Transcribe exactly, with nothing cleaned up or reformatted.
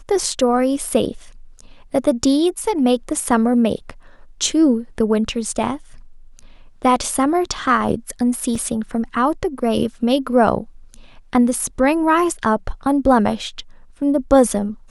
the story saith, that the deeds that make the summer make to the winter's death, that summer tides unceasing from out the grave may grow, and the spring rise up unblemished from the bosom